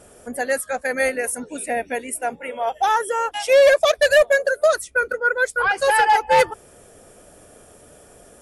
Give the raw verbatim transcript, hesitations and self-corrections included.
Înțeles că femeile sunt puse pe listă în prima fază și e foarte greu pentru toți, și pentru bărbați și pentru toți copii.